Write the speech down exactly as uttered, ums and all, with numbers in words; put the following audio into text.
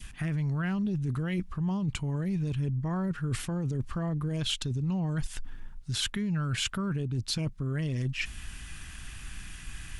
Having rounded the great promontory that had barred her further progress to the north, the schooner skirted its upper edge.